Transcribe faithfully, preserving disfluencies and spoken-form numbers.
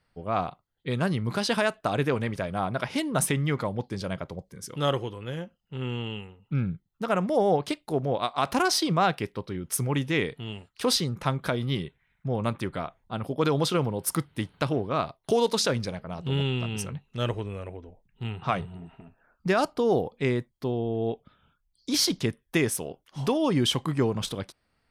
がえ何昔流行ったあれだよねみたいななんか変な先入観を持ってるんじゃないかと思ってるんですよ。なるほどね。うん、うん、だからもう結構もうあ新しいマーケットというつもりで、うん、虚心坦懐にもうなんていうかあのここで面白いものを作っていった方が行動としてはいいんじゃないかなと思ったんですよね。なるほどなるほど、うん、はい、うん、であとえー、っと意思決定層、どういう職業の人が